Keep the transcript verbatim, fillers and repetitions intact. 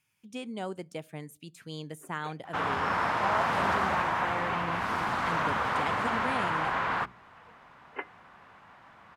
did know the difference between the sound of a car engine backfiring and the deadly ring